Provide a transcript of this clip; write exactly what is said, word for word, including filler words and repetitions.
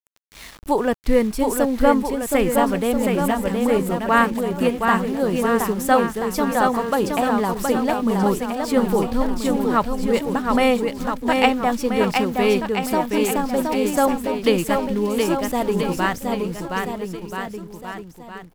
Vụ lật thuyền trên sông Gâm xảy ra vào đêm ngày năm tháng mười vừa qua, khiến tám người rơi xuống sông, trong đó có bảy em là học sinh lớp mười một, trường phổ thông trung học huyện Bắc Mê. Các em đang trên đường trở về, sau khi sang bên kia sông để gặt lúa giúp gia đình của bạn.